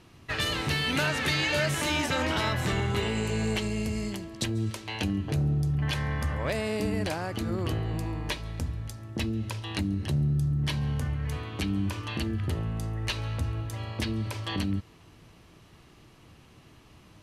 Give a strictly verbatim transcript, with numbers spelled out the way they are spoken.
Must be the season of the wait. Where'd I go?